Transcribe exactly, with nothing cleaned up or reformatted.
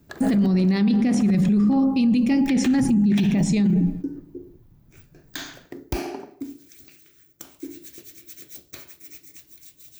Termodinámicas y de flujo indican que es una simplificación.